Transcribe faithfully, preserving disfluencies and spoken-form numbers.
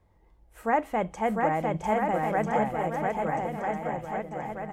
Fred fed Ted bread and Ted fed Fred bread.